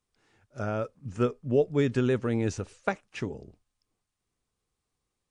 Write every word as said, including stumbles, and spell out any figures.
uh, that what we're delivering is a factual